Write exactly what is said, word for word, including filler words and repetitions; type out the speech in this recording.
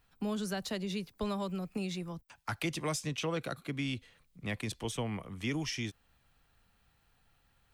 môžu začať žiť plnohodnotný život. A keď vlastne človek ako keby nejakým spôsobom vyruší